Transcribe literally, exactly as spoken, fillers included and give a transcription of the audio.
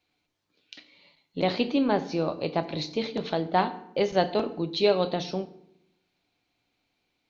Legitimazio eta prestigio falta ez dator gutxiagotasun kontuekin.